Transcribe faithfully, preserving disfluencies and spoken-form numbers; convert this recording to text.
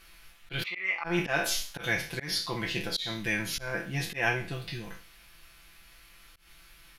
Prefiere hábitats terrestres con vegetación densa y es de hábitos diurnos.